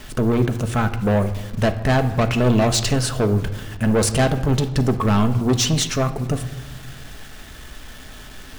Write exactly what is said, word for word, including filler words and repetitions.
the weight of the fat boy that Tad Butler lost his hold and was catapulted to the ground, which he struck with a